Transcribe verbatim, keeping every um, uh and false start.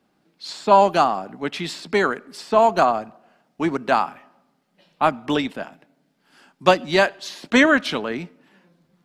saw God, which He's Spirit, saw God, we would die. I believe that. But yet, spiritually,